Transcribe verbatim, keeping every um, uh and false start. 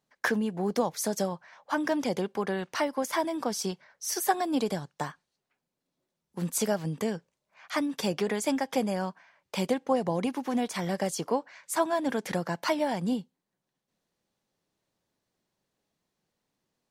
금이 모두 없어져 황금 대들보를 팔고 사는 것이 수상한 일이 되었다. 운치가 문득 한 개규를 생각해내어 대들보의 머리 부분을 잘라가지고 성 안으로 들어가 팔려 하니